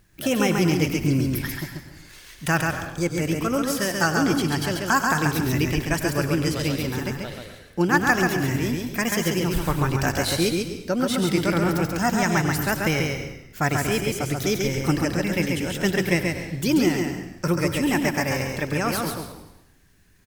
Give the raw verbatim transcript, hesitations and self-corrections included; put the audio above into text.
că e mai bine decât nimic. Dar e pericolul să aluneci în acel act al închinării, pentru că astăzi vorbim despre închinare, un act al închinării care să devină o formalitate. Și Domnul și Mântuitorul nostru tare i-a mai mustrat pe farisei, pe saduchei, pe conducătorii religioși, pentru că din rugăciunea pe care trebuiau să